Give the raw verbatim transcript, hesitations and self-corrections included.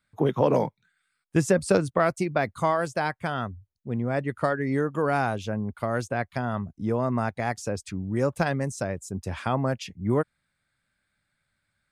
Quick, hold on. This episode is brought to you by Cars dot com. When you add your car to your garage on Cars dot com, you'll unlock access to real-time insights into how much your